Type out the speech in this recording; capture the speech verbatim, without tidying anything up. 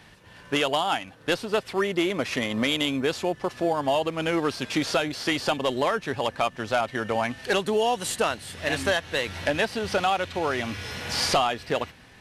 The Align. This is a three D machine, meaning this will perform all the maneuvers that you see some of the larger helicopters out here doing. It'll do all the stunts, and, and it's that big. And this is an auditorium-sized helicopter.